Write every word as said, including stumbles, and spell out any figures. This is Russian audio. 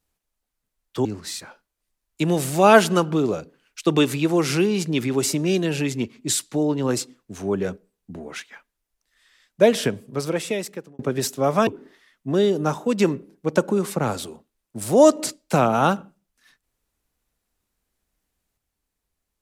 трудился. Ему важно было, чтобы в его жизни, в его семейной жизни исполнилась воля Божья. Дальше, возвращаясь к этому повествованию, мы находим вот такую фразу. «Вот та,